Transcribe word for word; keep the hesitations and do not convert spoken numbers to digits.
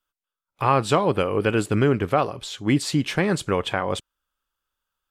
Odds are, though, that as the moon develops, we'd see transmitter towers